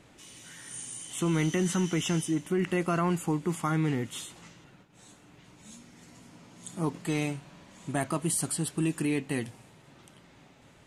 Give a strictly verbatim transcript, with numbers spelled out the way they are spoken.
So maintain some patience, it will take around four to five minutes. Okay, backup is successfully created.